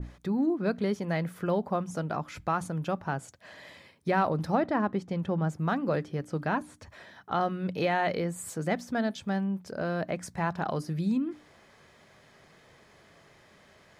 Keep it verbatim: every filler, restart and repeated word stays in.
du wirklich in deinen Flow kommst und auch Spaß im Job hast. Ja, und heute habe ich den Thomas Mangold hier zu Gast. Ähm, er ist Selbstmanagement-Experte aus Wien.